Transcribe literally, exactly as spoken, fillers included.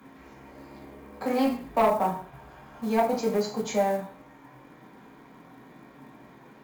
Клип папа, я по тебе скучаю.